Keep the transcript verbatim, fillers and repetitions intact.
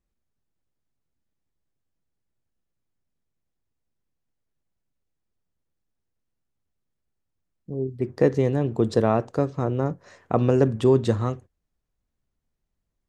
वो दिक्कत ये है ना, गुजरात का खाना, अब मतलब जो जहाँ